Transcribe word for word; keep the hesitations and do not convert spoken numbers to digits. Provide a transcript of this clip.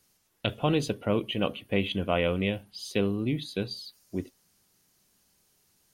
Upon his approach and occupation of Ionia, Seleucus withdrew.